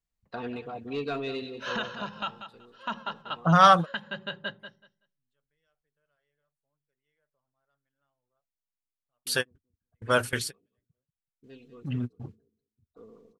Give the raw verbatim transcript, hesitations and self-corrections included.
Time निकालिएगा मेरे लिए थोड़ा सा। हाँ चलो ठीक है फिर हाँ। हाँ से एक बार फिर से। बिल्कुल बिल्कुल। तो